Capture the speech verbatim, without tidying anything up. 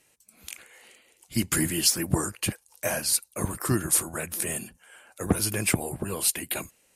He previously worked as a recruiter for Redfin, a residential real estate company.